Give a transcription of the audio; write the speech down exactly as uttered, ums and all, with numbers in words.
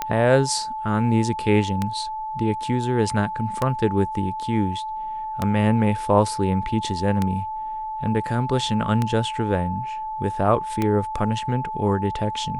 As on these occasions, the accuser is not confronted with the accused, a man may falsely impeach his enemy, and accomplish an unjust revenge, without fear of punishment or detection.